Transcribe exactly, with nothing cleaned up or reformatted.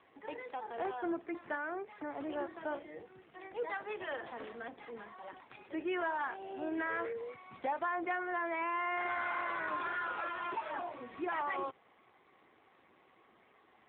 エス持ってきたん？ありがとう。え、食べる。食べます、今から。次は、みんな、ジャパンジャムだねー。よー。